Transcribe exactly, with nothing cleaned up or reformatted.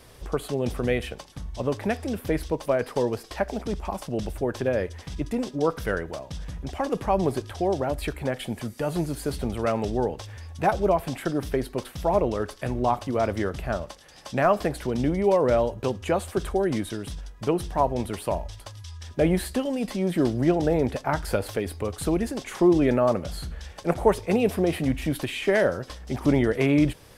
personal information. Although connecting to Facebook via Tor was technically possible before today, it didn't work very well. And part of the problem was that Tor routes your connection through dozens of systems around the world. That would often trigger Facebook's fraud alerts and lock you out of your account. Now, thanks to a new U R L built just for Tor users, those problems are solved. Now, you still need to use your real name to access Facebook, so it isn't truly anonymous. And of course, any information you choose to share, including your age,